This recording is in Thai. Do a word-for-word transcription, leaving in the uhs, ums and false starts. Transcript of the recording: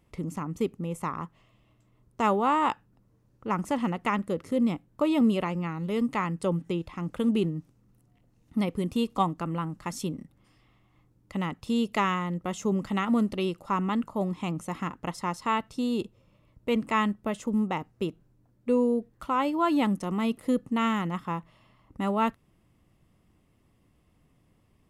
ถึงสามสิบเมษายนแต่ว่าหลังสถานการณ์เกิดขึ้นเนี่ยก็ยังมีรายงานเรื่องการโจมตีทางเครื่องบินในพื้นที่กองกำลังคาชินขณะที่การประชุมคณะมนตรีความมั่นคงแห่งสหประชาชาติที่เป็นการประชุมแบบปิดดูคล้ายว่ายังจะไม่คืบหน้านะคะแม้ว่า